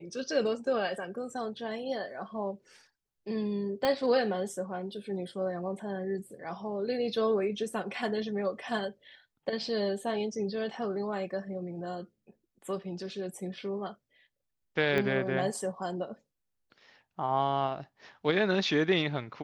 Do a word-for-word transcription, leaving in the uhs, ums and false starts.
就这个东西对我来讲更像专业。然后，嗯，但是我也蛮喜欢，就是你说的《阳光灿烂的日子》，然后《莉莉周》我一直想看，但是没有看。但是像岩井俊二，他有另外一个很有名的作品，就是《情书》嘛，对对对。嗯，蛮喜欢的。啊，我觉得能学电影很酷